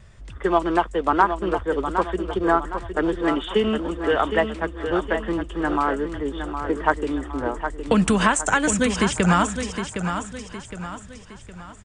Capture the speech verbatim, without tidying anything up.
Können wir auch eine Nacht übernachten, das wäre super für die Kinder. Da müssen wir nicht hin und äh, am gleichen Tag zurück, da können die Kinder mal wirklich den Tag genießen. Und du hast alles richtig gemacht.